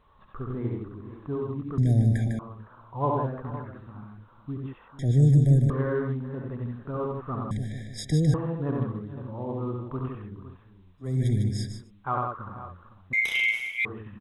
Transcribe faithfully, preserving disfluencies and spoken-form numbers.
pervaded with still deeper melancholy all that countryside, which, although the barbarians had been expelled from it, still had memories of all those butcheries, ravings, outcries,